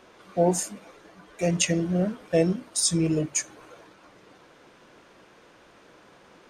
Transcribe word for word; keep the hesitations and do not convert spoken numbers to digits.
of Canchenjunga and Sinilocho.